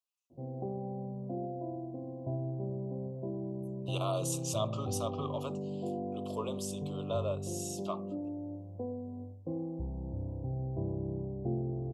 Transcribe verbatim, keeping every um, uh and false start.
Il y a, c'est, c'est un peu, c'est un peu, en fait, le problème c'est que là, là, enfin,